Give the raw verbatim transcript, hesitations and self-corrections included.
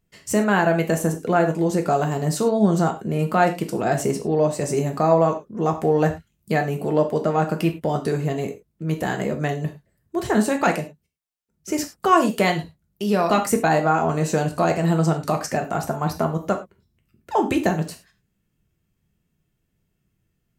Se määrä, mitä sä laitat lusikalle hänen suuhunsa, niin kaikki tulee siis ulos ja siihen kaulalapulle. Ja niin kuin lopulta vaikka kippo on tyhjä, niin mitään ei ole mennyt. Mutta hän söi kaiken. Siis kaiken. Joo. Kaksi päivää on jo syönyt kaiken. Hän on saanut kaksi kertaa sitä maistaa, mutta on pitänyt.